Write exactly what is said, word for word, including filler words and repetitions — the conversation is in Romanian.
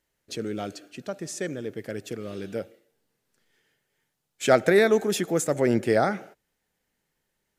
celuilalt și toate semnele pe care celălalt le dă. Și al treilea lucru, și cu ăsta voi încheia,